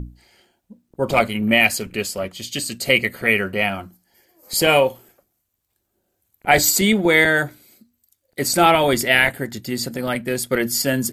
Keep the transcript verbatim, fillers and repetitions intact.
We're talking massive dislikes, just, just to take a creator down. So I see where it's not always accurate to do something like this, but it sends